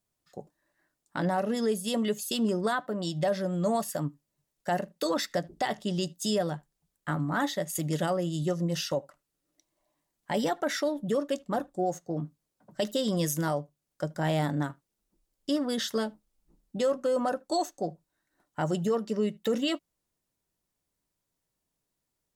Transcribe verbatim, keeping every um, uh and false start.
Она рыла землю всеми лапами и даже носом. Картошка так и летела, а Маша собирала ее в мешок. А я пошел дергать морковку, хотя и не знал, какая она. И вышло. Дергаю морковку, а выдергиваю то репу,